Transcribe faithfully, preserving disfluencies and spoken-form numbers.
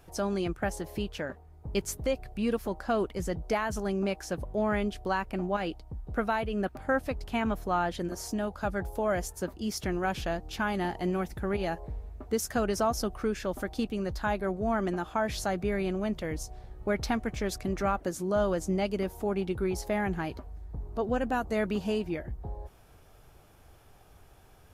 its only impressive feature. Its thick, beautiful coat is a dazzling mix of orange, black and white, providing the perfect camouflage in the snow-covered forests of eastern Russia, China, and North Korea. This coat is also crucial for keeping the tiger warm in the harsh Siberian winters, where temperatures can drop as low as negative forty degrees Fahrenheit. But what about their behavior?